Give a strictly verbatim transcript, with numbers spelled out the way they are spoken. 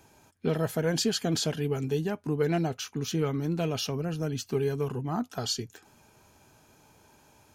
Les referències que ens arriben d'ella provenen exclusivament de les obres de l'historiador romà Tàcit.